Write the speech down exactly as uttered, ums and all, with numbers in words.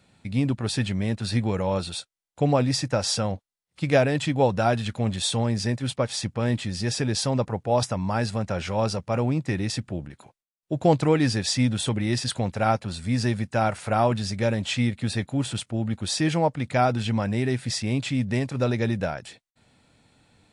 seguindo procedimentos rigorosos, como a licitação, que garante igualdade de condições entre os participantes e a seleção da proposta mais vantajosa para o interesse público. O controle exercido sobre esses contratos visa evitar fraudes e garantir que os recursos públicos sejam aplicados de maneira eficiente e dentro da legalidade.